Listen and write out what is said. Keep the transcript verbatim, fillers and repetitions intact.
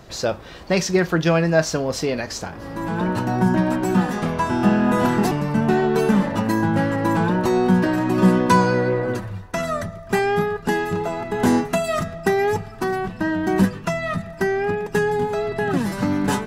So thanks again for joining us, and we'll see you next time.